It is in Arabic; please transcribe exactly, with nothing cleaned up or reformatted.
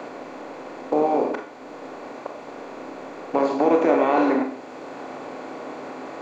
اوه، مظبوط يا معلم.